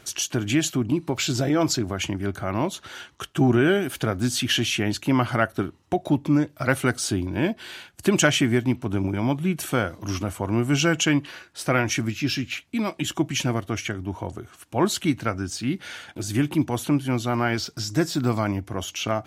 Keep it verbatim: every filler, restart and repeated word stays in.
z czterdziestu dni poprzedzających właśnie Wielkanoc, który w tradycji chrześcijańskiej ma charakter pokutny, refleksyjny. W tym czasie wierni podejmują modlitwę, różne formy wyrzeczeń, starają się wyciszyć i, no, i skupić na wartościach duchowych. W polskiej tradycji z Wielkim Postem związana jest zdecydowanie prostsza